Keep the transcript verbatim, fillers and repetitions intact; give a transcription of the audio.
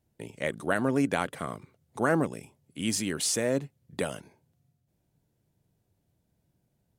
at Grammarly dot com. Grammarly. Easier said, done.